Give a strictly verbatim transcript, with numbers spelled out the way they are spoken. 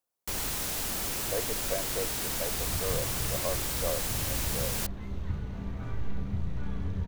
Make it pancakes and maple syrup, the hard start.